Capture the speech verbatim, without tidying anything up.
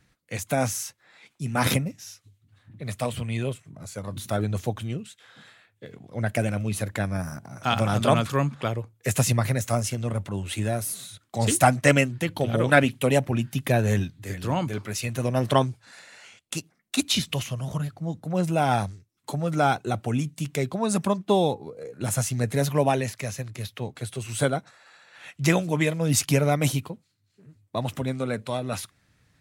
estas imágenes en Estados Unidos. Hace rato estaba viendo Fox News, eh, una cadena muy cercana a, a, Donald, a Trump. Donald Trump. Claro. Estas imágenes estaban siendo reproducidas constantemente sí, como claro. una victoria política del, del, Trump. del presidente Donald Trump. Qué, qué chistoso, ¿no, Jorge? ¿Cómo, cómo es la... cómo es la, la política y cómo es de pronto las asimetrías globales que hacen que esto, que esto suceda? Llega un gobierno de izquierda a México, vamos poniéndole todas las